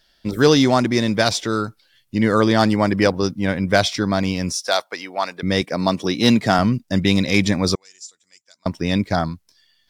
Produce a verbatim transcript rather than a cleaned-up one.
And really, you wanted to be an investor. You knew early on you wanted to be able to, you know, invest your money in stuff, but you wanted to make a monthly income, and being an agent was a way to start to make that monthly income.